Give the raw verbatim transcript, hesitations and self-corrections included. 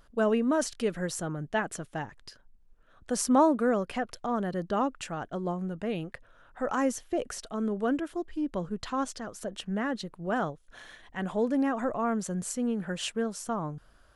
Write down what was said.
Well, we must give her some, and that's a fact." The small girl kept on at a dog trot along the bank, her eyes fixed on the wonderful people who tossed out such magic wealth, and holding out her arms and singing her shrill song.